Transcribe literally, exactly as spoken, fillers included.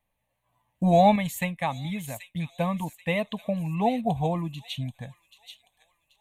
O homem sem camisa pintando o teto com um longo rolo de tinta.